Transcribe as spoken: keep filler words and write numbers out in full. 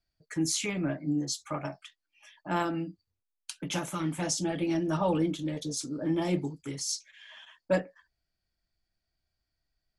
consumer in this product, um, which I find fascinating, and the whole internet has enabled this. But